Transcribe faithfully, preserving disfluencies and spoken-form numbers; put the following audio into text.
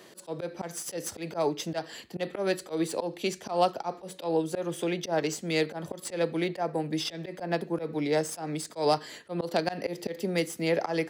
წყობეფარს ცეცხლი გაუჩნდა. დნეპროვეცკოვის ოლქის ქალაქ აპოსტოლოვზე რუსული ჯარის მიერ განხორციელებული დაბომბვის შემდეგ განადგურებულია სამი სკოლა, რომელთაგან ერთ-ერთი მეცნიერ ალექსი